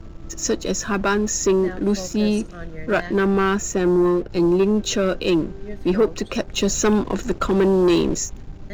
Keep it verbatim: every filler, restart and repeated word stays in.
such as Harbans Singh, Lucy Ratnama Samuel, and Ling Che Eng. We hope to capture some of the common names.